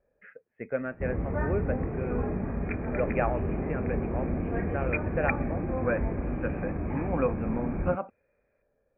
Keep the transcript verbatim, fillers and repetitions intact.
C'est quand même intéressant pour eux parce que vous leur garantissez un planning rempli, c'est ça, c'est ça l'argument ? Ouais, tout à fait. Nous, on leur demande par rapport